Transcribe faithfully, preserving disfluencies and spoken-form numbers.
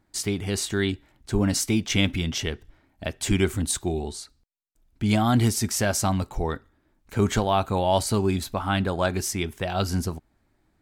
state history to win a state championship at two different schools. Beyond his success on the court, Coach Allocco also leaves behind a legacy of thousands of